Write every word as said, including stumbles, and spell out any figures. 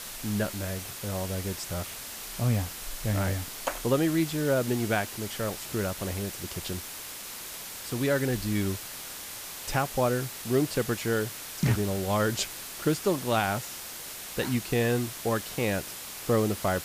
nutmeg and all that good stuff. Oh, yeah. Yeah, all right. yeah. Well, let me read your uh, menu back to make sure I don't screw it up when I hand it to the kitchen. So we are going to do tap water, room temperature. It's going to be in a large crystal glass that you can or can't throw in the fire.